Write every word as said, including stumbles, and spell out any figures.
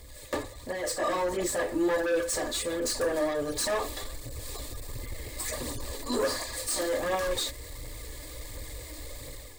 Then it's got all these like molly attachments going along the top. Turn it around.